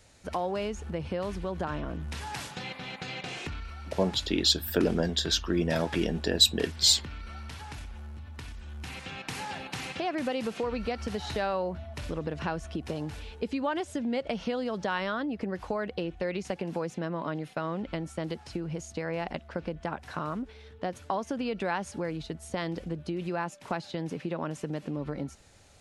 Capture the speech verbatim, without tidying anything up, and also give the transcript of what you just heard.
As always, the hills will die on. Quantities of filamentous green algae and desmids. Hey everybody, before we get to the show, a little bit of housekeeping. If you want to submit a hill you'll die on, you can record a thirty-second voice memo on your phone and send it to hysteria at crooked dot com. That's also the address where you should send the Dude You Asked questions if you don't want to submit them over Instagram.